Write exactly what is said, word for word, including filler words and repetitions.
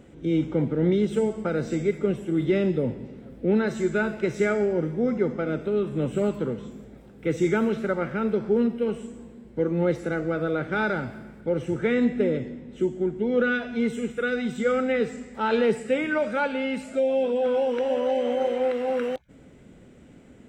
y compromiso para seguir construyendo una ciudad que sea orgullo para todos nosotros, que sigamos trabajando juntos por nuestra Guadalajara, por su gente, su cultura y sus tradiciones, al estilo Jalisco.